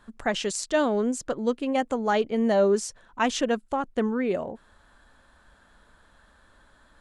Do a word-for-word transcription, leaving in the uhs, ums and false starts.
precious stones, but looking at the light in those, I should have thought them real.